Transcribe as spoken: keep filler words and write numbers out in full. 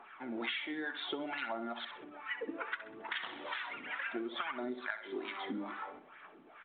We shared so many laughs. It was so nice actually to